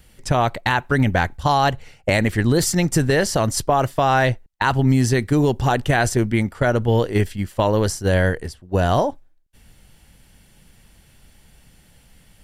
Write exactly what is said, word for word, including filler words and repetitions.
Talk at Bringing Back Pod. And if you're listening to this on Spotify, Apple Music, Google Podcasts, it would be incredible if you follow us there as well.